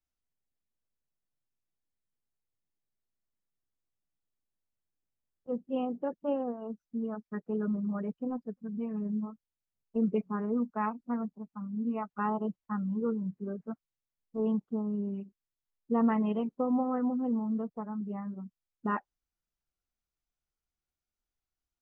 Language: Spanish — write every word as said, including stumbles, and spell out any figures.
Yo siento que sí, o sea, que lo mejor es que nosotros debemos empezar a educar a nuestra familia, padres, amigos, incluso, en que la manera en cómo vemos el mundo está cambiando. Va-